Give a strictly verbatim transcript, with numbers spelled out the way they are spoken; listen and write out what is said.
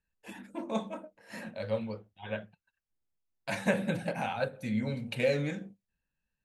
كان ب- انا أنا قعدت اليوم كامل